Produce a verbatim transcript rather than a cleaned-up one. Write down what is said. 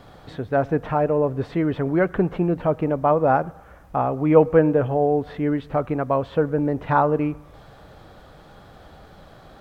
So that's the title of the series, and we are continuing talking about that. Uh, we opened the whole series talking about servant mentality.